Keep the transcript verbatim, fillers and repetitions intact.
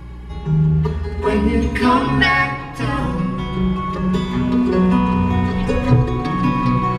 When you come back down.